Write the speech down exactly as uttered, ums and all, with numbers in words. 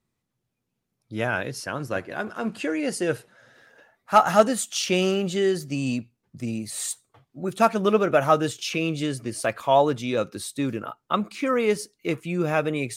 Yeah, it sounds like it. I'm I'm curious if how how this changes the the. We've talked a little bit about how this changes the psychology of the student. I'm curious if you have any